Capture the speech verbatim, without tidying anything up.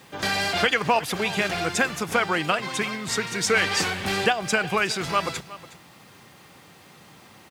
King of the Pops weekending the tenth of February nineteen sixty-six. Down ten places, number twelve.